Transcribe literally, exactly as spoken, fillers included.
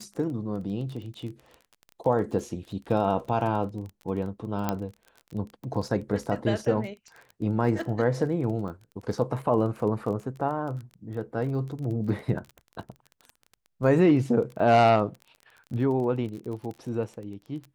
estando no ambiente, a gente corta, assim, fica parado, olhando pro nada, não consegue prestar atenção Exatamente. e mais conversa nenhuma. O pessoal tá falando, falando, falando, você tá, já tá em outro mundo. já. Mas é isso. ah, viu, Aline? Eu vou precisar sair aqui.